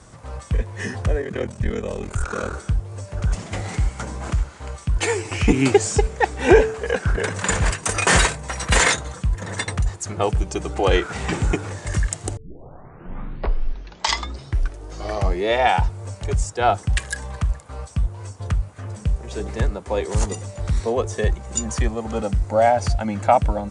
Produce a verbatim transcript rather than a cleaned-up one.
I don't even know what to do with all this stuff. Jeez. It's melted to the plate. Oh yeah, good stuff. There's a dent in the plate where the bullets hit. You can see a little bit of brass, I mean copper on